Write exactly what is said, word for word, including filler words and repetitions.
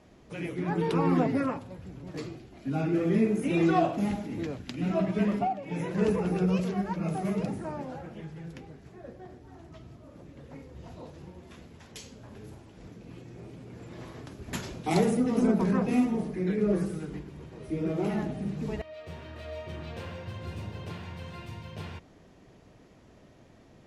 La violencia y el ataque expuestas de nuestras personas. A eso nos enfrentamos, queridos ciudadanos.